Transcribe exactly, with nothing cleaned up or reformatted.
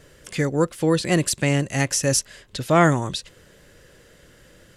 care workforce and expand access to firearms.